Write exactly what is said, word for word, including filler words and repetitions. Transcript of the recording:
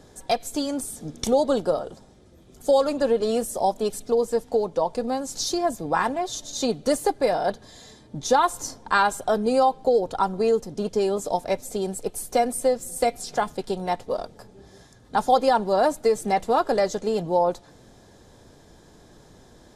Epstein's global girl. Following the release of the explosive court documents, she has vanished. She disappeared just as a New York court unveiled details of Epstein's extensive sex trafficking network. Now, for the Anwars, this network allegedly involved